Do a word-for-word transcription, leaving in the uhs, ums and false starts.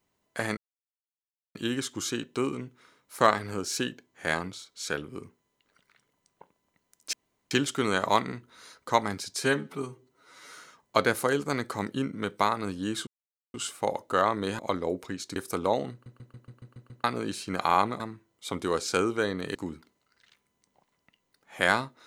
at han ikke skulle se døden, før han havde set Herrens salvede. Tilskyndet af ånden kom han til templet, og da forældrene kom ind med barnet Jesus for at gøre med ham og lovprise det efter loven, barnet i sine arme, som det var sædvane af Gud. Herre,